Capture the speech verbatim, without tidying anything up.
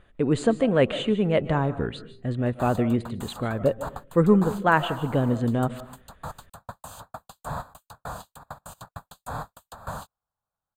It was something like shooting at divers, as my father used to describe it, for whom the flash of the gun is enough.